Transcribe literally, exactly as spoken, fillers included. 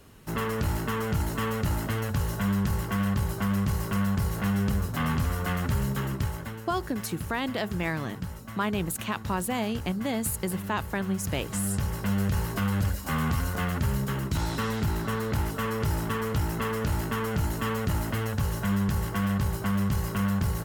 Welcome to Friend of Maryland. My name is Kat Pausay, and this is a fat-friendly space.